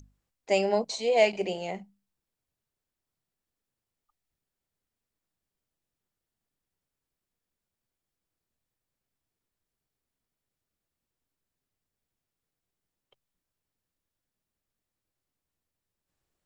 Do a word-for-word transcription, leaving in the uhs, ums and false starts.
Tem um monte de regrinha.